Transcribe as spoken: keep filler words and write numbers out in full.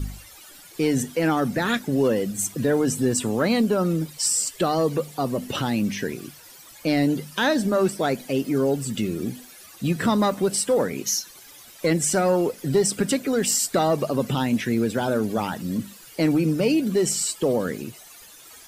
is in our backwoods, there was this random stub of a pine tree. And as most like eight-year-olds do, you come up with stories. And so this particular stub of a pine tree was rather rotten. And we made this story